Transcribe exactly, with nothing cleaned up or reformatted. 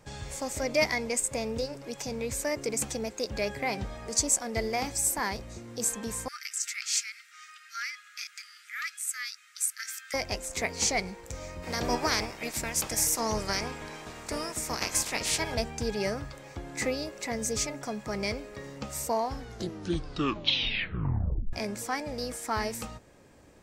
For further understanding, we can refer to the schematic diagram, which is on the left side is before extraction, while at the right side is after extraction. Number one refers to solvent, two for extraction material, three transition component, four depleted, and finally five